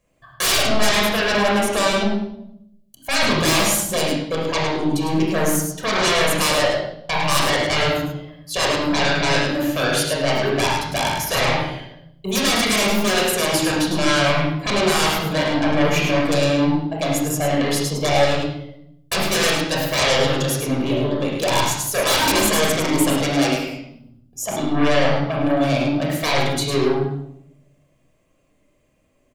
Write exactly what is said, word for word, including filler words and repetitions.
Well, after the one is going find the best they, they probably do, because Tortorella's had a, a habit of starting credit card in the first of every back-to-back. So if you want to go Felix Sandstrom tomorrow, coming off of an emotional game against the Senators today, I feel like the Flyers are just going to be a little bit gassed. So I'm going to say it's going to be something like something real annoying, like five to two.